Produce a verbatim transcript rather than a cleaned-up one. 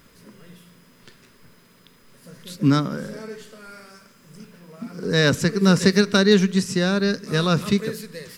Não, a senhora está vinculada... É, na Secretaria Judiciária, ela fica...